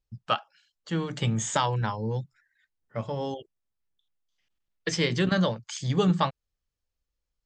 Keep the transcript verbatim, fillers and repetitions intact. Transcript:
吧，就挺烧脑哦。然后而且就那种提问方